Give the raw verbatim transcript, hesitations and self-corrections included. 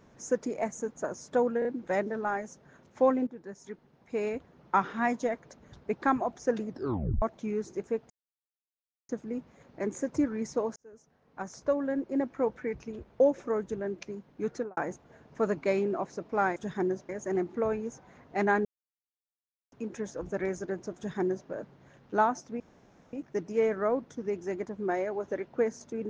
city assets are stolen, vandalized, fall into disrepair, are hijacked, become obsolete, not used effectively, and city resources are stolen inappropriately or fraudulently utilized for the gain of supply to Johannesburg and employees and are interest of the residents of Johannesburg. Last week, the D A wrote to the executive mayor with a request to